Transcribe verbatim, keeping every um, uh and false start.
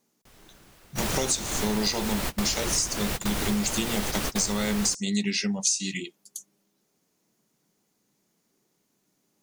Мы против вооруженного вмешательства или принуждения в так называемой смене режима в Сирии.